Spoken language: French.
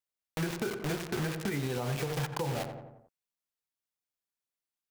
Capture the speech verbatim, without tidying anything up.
Le feu, le feu, le feu, il est dans la surface comme là.